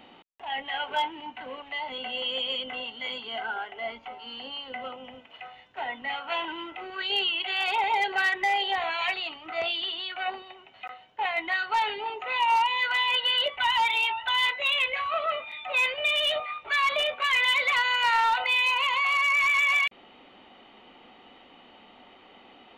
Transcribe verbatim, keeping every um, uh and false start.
கணவன் துணையே நிலையான செல்வம் கணவன் உயிரே மனையாளின் தெய்வம் கணவன் சேவையை பறிப்பதெனோ என்னை பலி கொள்ளலாமே.